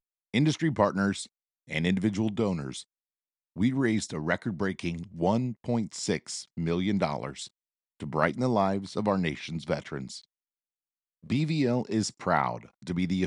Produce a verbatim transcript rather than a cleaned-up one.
industry partners, and individual donors, we raised a record-breaking one point six million dollars to brighten the lives of our nation's veterans. B V L is proud to be the